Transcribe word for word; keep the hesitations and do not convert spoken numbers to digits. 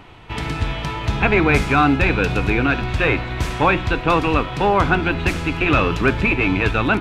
Heavyweight John Davis of the United States hoists a total of four hundred sixty kilos, repeating his Olympic